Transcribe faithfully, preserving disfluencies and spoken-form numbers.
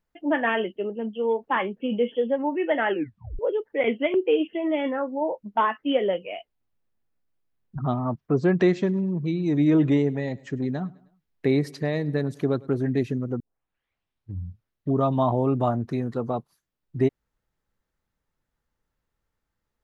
बना लेती हूँ, मतलब जो फैंसी डिशेस है वो भी बना लेती हूँ। वो जो प्रेजेंटेशन है ना, वो बात ही अलग है। हाँ, प्रेजेंटेशन ही रियल गेम है एक्चुअली ना। टेस्ट है, देन उसके बाद प्रेजेंटेशन, मतलब पूरा माहौल बांधती है, मतलब आप